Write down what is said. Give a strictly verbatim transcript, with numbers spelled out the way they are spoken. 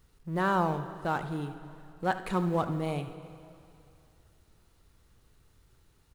Now, thought he, let come what may.